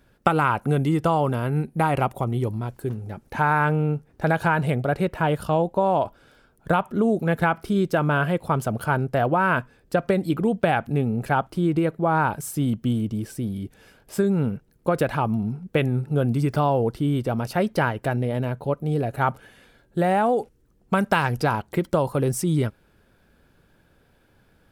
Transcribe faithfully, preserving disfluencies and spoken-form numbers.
ตลาดเงินดิจิทัลนั้นได้รับความนิยมมากขึ้นครับทางธนาคารแห่งประเทศไทยเขาก็รับลูกนะครับที่จะมาให้ความสำคัญแต่ว่าจะเป็นอีกรูปแบบหนึ่งครับที่เรียกว่า ซี บี ดี ซี ซึ่งก็จะทำเป็นเงินดิจิทัลที่จะมาใช้จ่ายกันในอนาคตนี่แหละครับแล้วมันต่างจากคริปโตเคอเรนซี